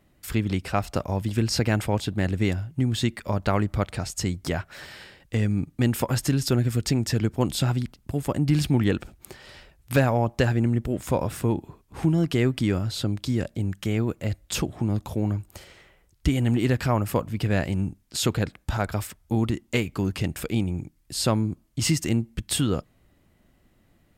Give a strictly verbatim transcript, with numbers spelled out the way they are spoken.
frivillige kræfter, og vi vil så gerne fortsætte med at levere ny musik og daglig podcast til jer. Øhm, men for at stillestunder kan få tingene til at løbe rundt, så har vi brug for en lille smule hjælp. Hver år der har vi nemlig brug for at få hundrede gavegivere, som giver en gave af to hundrede kroner. Det er nemlig et af kravene for, at vi kan være en såkaldt paragraf otte A godkendt forening, som i sidste ende betyder,